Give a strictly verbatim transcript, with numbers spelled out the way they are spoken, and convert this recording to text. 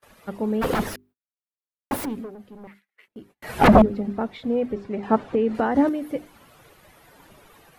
को में लोगों की मौत थी। अभियोजन पक्ष ने पिछले हफ्ते बारह में से